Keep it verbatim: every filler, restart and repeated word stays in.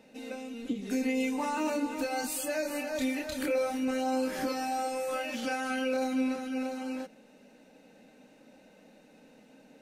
گریوان تا سر ټیټ کړم خاور ژړم